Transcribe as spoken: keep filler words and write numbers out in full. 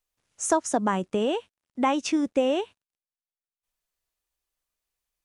ซกสบายเตได้ชื่อเต